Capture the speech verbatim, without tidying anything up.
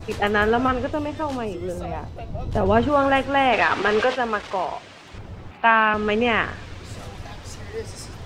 ปิดอันนั้นแล้วมันก็จะไม่เข้ามาอีกเลยอะแต่ว่าช่วงแรกๆอะมันก็จะมาเกาะตามไหมเนี่ย